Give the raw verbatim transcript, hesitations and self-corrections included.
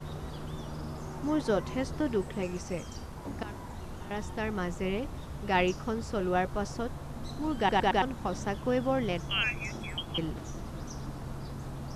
মোৰ যথেষ্ট দুখ লাগিছে কাৰণ ৰাস্তাৰ মাজেৰে গাড়ীখন চলোৱাৰ পাছত মোৰ গাড়ীখন সঁচাকৈয়ে বৰ লেতেৰা আছিল।